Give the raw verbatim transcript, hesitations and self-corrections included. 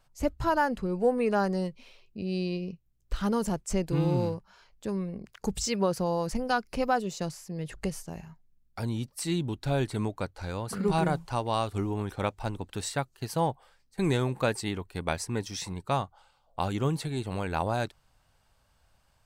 새파란 돌봄이라는 이 단어 자체도 음. 좀 곱씹어서 생각해봐 주셨으면 좋겠어요. 아니 잊지 못할 제목 같아요. 세파라타와 돌봄을 결합한 것부터 시작해서 책 내용까지 이렇게 말씀해 주시니까 아 이런 책이 정말 나와야